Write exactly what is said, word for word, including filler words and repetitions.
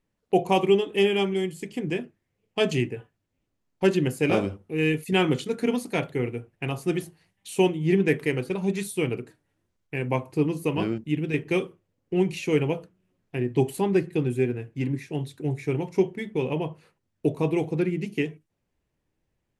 O kadronun en önemli oyuncusu kimdi? Hacı'ydı. Hacı Tabii. mesela e, final maçında kırmızı kart gördü. Yani aslında biz son yirmi dakikaya mesela Hacı'sız oynadık. Yani baktığımız zaman Evet. yirmi dakika on kişi oynamak, hani doksan dakikanın üzerine yirmi kişi on, on kişi oynamak çok büyük bir olay ama o kadro o kadar iyiydi ki